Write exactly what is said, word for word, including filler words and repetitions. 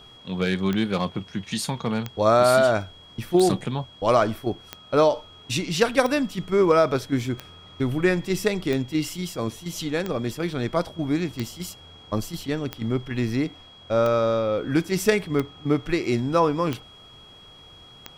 on va évoluer vers un peu plus puissant quand même. Ouais, aussi, il faut. Tout simplement. Voilà, il faut. Alors, j'ai regardé un petit peu, voilà, parce que je, je voulais un T cinq et un T six en six cylindres, mais c'est vrai que j'en ai pas trouvé les T six en six cylindres qui me plaisaient. Euh, le T cinq me, me plaît énormément. Je...